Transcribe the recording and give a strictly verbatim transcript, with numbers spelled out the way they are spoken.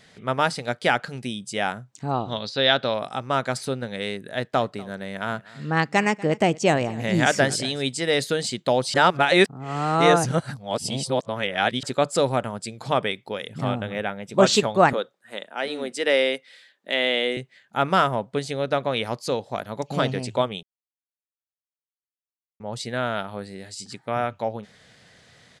妈妈先甲囝囥伫伊家，哦，所以啊，都阿嬷甲孙两个爱斗阵安尼啊。嘛，敢若隔代教养的意思。啊，但是因为即个孙是赌钱，然后嘛又，你说我是说东西啊，你即个做法吼真看袂过，吼，两个人的一个冲突，嘿，啊，因为即个诶阿嬷吼本身我当讲伊晓做法，吼，佮看到一寡物，无啥啊，或是还是一寡股份。